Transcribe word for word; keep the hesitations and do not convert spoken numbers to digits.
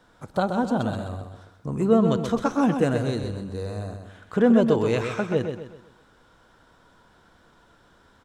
딱딱하잖아요. 그럼 이건 뭐 특강할 때는 해야 되는데 그럼에도 왜 하게